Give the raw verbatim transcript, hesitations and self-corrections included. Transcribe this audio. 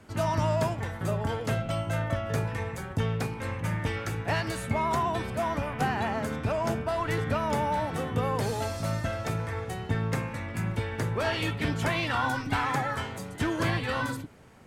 It's gonna overflow, and the swarm's gonna rise, no boat is gonna roll. Well, you can train on down to Williams